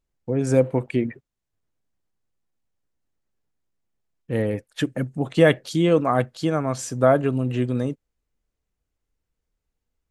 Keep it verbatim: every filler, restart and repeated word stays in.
Pois é, porque é, tipo, é porque aqui, eu, aqui na nossa cidade eu não digo nem